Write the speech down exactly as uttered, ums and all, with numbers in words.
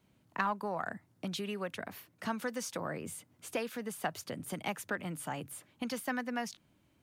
Al Gore and Judy Woodruff come for the stories, stay for the substance and expert insights into some of the most